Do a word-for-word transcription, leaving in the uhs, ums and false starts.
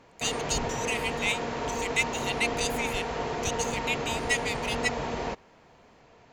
ਕੰਮ ਤੋਂ ਦੂਰ ਰਹਿਣ ਲਈ ਤੁਹਾਡੇ ਬਹਾਨੇ ਕਾਫੀ ਹਨ ਜੋ ਤੁਹਾਡੀ ਟੀਮ ਦੇ ਮੈਂਬਰਾਂ ਤੇ